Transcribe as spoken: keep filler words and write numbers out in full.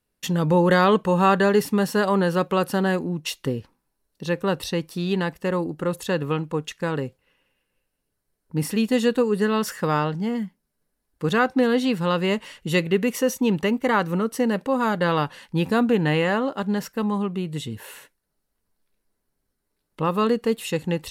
Naboural, pohádali jsme se o nezaplacené účty, řekla třetí, na kterou uprostřed vln počkali. Myslíte, že to udělal schválně? Pořád mi leží v hlavě, že kdybych se s ním tenkrát v noci nepohádala, nikam by nejel a dneska mohl být živ. Plavali teď všechny tři.